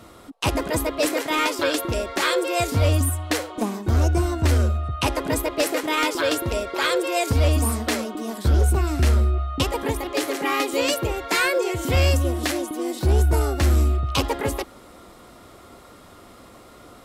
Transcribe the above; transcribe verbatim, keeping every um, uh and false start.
Это просто песня про жизнь, ты там держись. Давай, давай. Это просто песня про жизнь, ты там держись. Давай, держись, ага. Это просто песня про жизнь, ты там держись. Держись, держись, давай. Это просто